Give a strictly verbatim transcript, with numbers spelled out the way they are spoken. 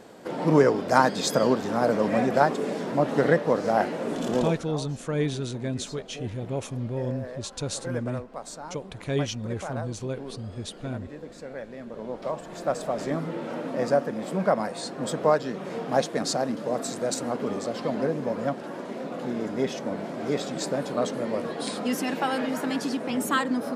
crueldade extraordinária da humanidade, mas que recordar. Titles and phrases against which he had often borne his testimony dropped occasionally from his lips and his pen. O Holocausto que está se fazendo é exatamente nunca mais. Não se pode mais pensar em hipóteses dessa natureza. Acho que é um grande momento que neste, neste instante nós comemoramos. E o senhor falando justamente de pensar no futuro.